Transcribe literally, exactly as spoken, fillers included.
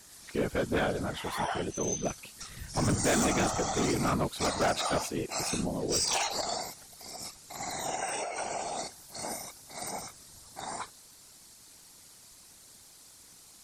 För det är en aktion som är lite All-Black. Ja, men den är ganska dyr, men han har också varit världsklass i, i så många år.